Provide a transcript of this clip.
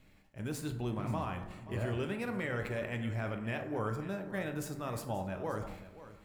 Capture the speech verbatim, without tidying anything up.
And this just blew my mind. If you're living in America and you have a net worth, and granted, this is not a small net worth,